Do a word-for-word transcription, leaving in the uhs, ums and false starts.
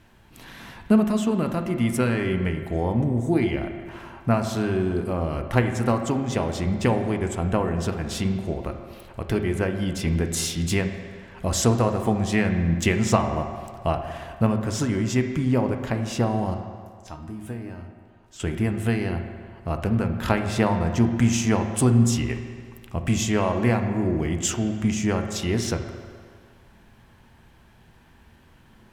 那么他说呢，他弟弟在美国牧会啊，那是呃，他也知道中小型教会的传道人是很辛苦的啊，特别在疫情的期间啊，收到的奉献减少了啊。那么可是有一些必要的开销啊，场地费啊、水电费啊啊等等开销呢，就必须要遵节啊，必须要量入为出，必须要节省。